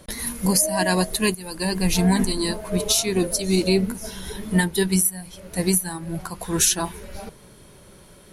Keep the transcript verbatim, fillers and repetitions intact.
Gusa hari abaturage bagaragaje impungenge ko ibiciro by'ibiribwa nabyo bizahita bizamuka kurushaho.